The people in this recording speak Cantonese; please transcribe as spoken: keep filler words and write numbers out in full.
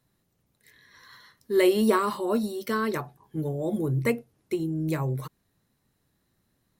你也可以加入我們的電郵群